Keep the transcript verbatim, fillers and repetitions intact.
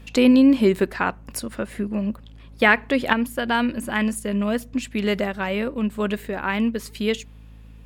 stehen ihnen Hilfekarten zur Verfügung. Jagd durch Amsterdam ist eines der neuesten Spiele der Reihe und wurde für ein bis vier